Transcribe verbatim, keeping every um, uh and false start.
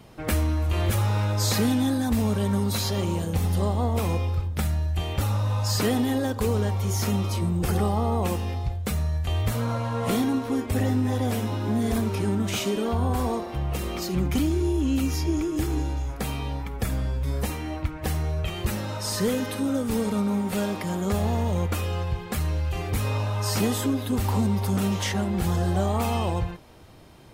Se nell'amore non sei al top, se nella gola ti senti un crop e non puoi prendere neanche uno sciroppo, sei in crisi. Se il tuo lavoro non va al galop, se sul tuo conto non c'è un mallop,